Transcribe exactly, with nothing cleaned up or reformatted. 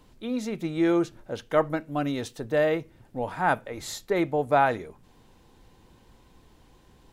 easy to use as government money is today, and will have a stable value.